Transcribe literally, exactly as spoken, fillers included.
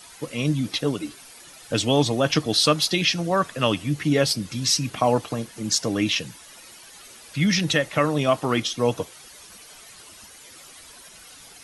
and utility, as well as electrical substation work and all U P S and D C power plant installation. Fusion Tech currently operates throughout the